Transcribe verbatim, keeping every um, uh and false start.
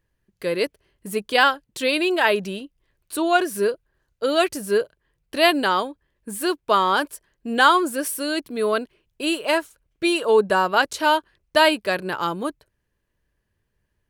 کٔرِتھ زِ کیٛاہ ٹریکنگ آٮٔۍ ڈی ژور زٕ أٹھ زٕ ترے نو زٕ پانژھ نو زٕ سۭتۍ میٚون ایی ایف پی او داواہ چھا طے کَرنہٕ آمُت؟